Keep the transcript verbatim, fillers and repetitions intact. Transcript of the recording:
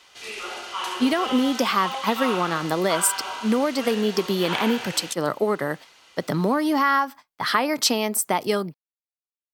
You don't need to have everyone on the list, nor do they need to be in any particular order, but the more you have, the higher chance that you'll